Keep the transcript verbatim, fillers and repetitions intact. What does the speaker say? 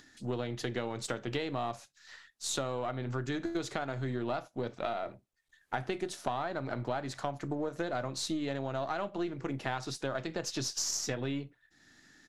willing to go and start the game off. So, I mean, Verdugo is kind of who you're left with. Uh, I think it's fine. I'm, I'm glad he's comfortable with it. I don't see anyone else. I don't believe in putting Cassis there. I think that's just silly.